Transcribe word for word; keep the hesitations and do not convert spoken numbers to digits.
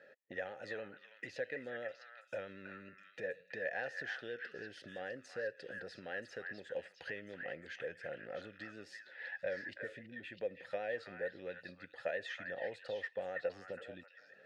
Ja, also ich sage immer, ähm, der der erste Schritt ist Mindset und das Mindset muss auf Premium eingestellt sein. Also dieses, ähm, ich definiere mich über den Preis und werde über den die Preisschiene austauschbar, das ist natürlich